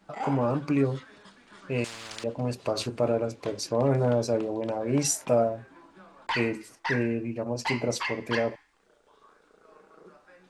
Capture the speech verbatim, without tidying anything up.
como amplio, eh, había como espacio para las personas, había buena vista, el- eh, digamos que el transporte era